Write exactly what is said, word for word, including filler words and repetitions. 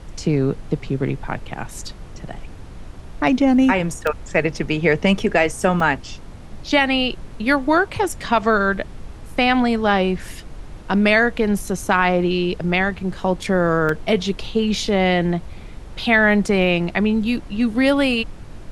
to the Puberty Podcast today. Hi, Jenny. I am so excited to be here. Thank you guys so much. Jenny, your work has covered family life, American society, American culture, education, parenting. I mean, you, you really